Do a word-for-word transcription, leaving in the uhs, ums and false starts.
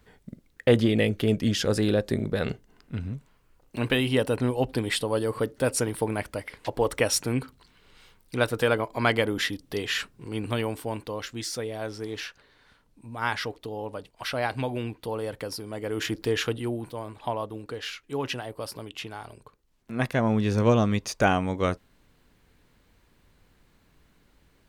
egyénenként is az életünkben. Uh-huh. Én pedig hihetetlenül optimista vagyok, hogy tetszeni fog nektek a podcastünk, illetve tényleg a megerősítés, mint nagyon fontos visszajelzés másoktól, vagy a saját magunktól érkező megerősítés, hogy jó úton haladunk, és jól csináljuk azt, amit csinálunk. Nekem amúgy ez a valamit támogat.